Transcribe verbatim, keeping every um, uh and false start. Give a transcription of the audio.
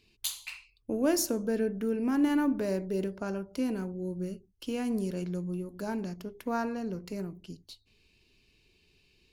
Uwezo obedo dul ma neno ber bedo pa lutino awobe ki anyira i lobo Uganda tutwalle lutino kic.